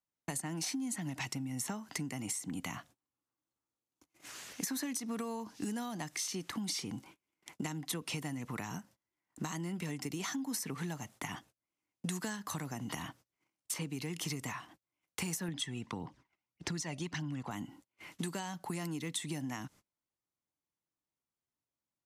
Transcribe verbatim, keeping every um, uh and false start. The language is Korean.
사상 신인상을 받으면서 등단했습니다. 소설집으로 은어 낚시 통신, 남쪽 계단을 보라, 많은 별들이 한 곳으로 흘러갔다, 누가 걸어간다, 제비를 기르다, 대설주의보, 도자기 박물관, 누가 고양이를 죽였나,